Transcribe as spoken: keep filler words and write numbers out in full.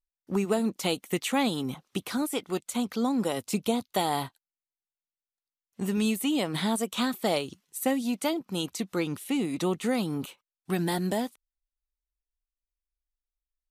We won't take the train because it would take longer to get there. The museum has a cafe, so you don't need to bring food or drink. Remember?